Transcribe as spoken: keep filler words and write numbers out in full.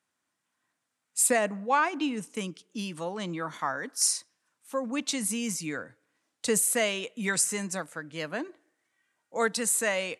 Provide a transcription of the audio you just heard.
said, "Why do you think evil in your hearts? For which is easier, to say your sins are forgiven, or to say